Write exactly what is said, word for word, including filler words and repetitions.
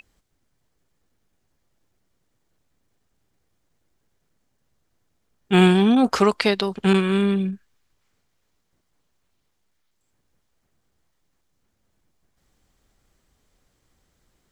음, 그렇게도, 음,